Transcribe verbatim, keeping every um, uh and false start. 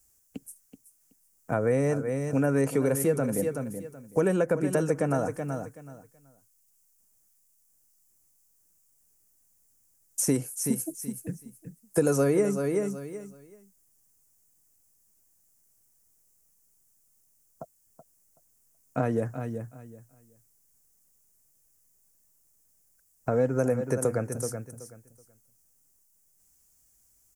A ver, una de geografía también. ¿Cuál es la capital de Canadá? Sí, sí, sí. ¿Te lo sabías? Ah, ya, ah, ya. A ver, dale, te tocan, te tocan.